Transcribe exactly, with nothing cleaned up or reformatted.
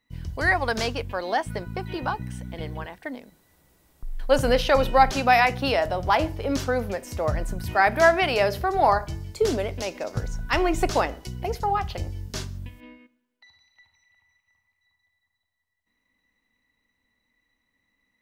We were able to make it for less than fifty bucks and in one afternoon. Listen, this show was brought to you by IKEA, the Life Improvement Store, and subscribe to our videos for more two-minute makeovers. I'm Lisa Quinn. Thanks for watching.